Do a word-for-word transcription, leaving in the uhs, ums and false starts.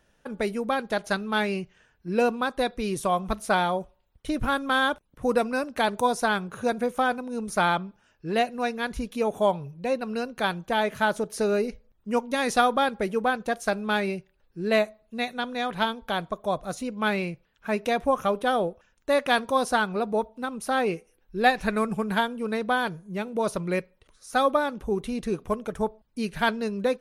ไปอยู่บ้านจัดสรรใหม่เริ่มมาแต่ปีสองพันยี่สิบที่ผ่านมาผู้ดำเนินการก่อสร้างเขื่อนไฟฟ้าน้ำงืมสามและหน่วยงานที่เกี่ยวข้องได้ดำเนินการจ่ายค่าชดเชยยกย้ายชาวบ้านไปอยู่บ้านจัดสรรใหม่และแนะนำแนวทางการประกอบอาชีพใหม่ให้แก่พวกเขาเจ้าแต่การก่อสร้างระบบน้ำใช้และถนนหนทางอยู่ในบ้านยังบ่สำเร็จชาวบ้านผู้ที่ถูกผลกระทบอีกท่านหนึ่งได้